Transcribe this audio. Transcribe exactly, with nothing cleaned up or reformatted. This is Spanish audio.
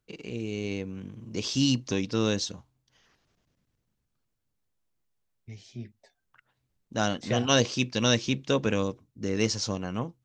eh, de Egipto y todo eso. Egipto. No, no, Ya. no de Egipto, no de Egipto, pero de, de esa zona, ¿no?